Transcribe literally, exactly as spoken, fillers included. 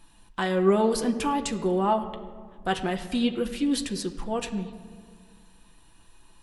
I arose and tried to go out, but my feet refused to support me.